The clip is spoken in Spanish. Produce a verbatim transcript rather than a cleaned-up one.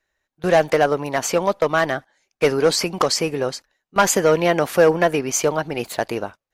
Durante la dominación otomana, que duró cinco siglos, Macedonia no fue una división administrativa.